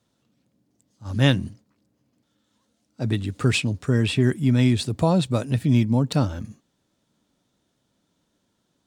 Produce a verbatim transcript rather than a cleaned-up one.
Amen. I bid you personal prayers here. You may use the pause button if you need more time.